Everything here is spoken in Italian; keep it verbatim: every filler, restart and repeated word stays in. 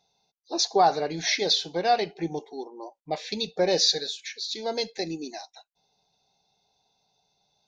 La squadra riuscì a superare il primo turno, ma finì per essere successivamente eliminata.